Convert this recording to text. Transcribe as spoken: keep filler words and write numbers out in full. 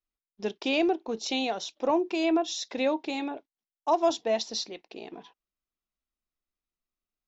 De keamer koe tsjinje as sprongkeamer, skriuwkeamer of as bêste sliepkeamer.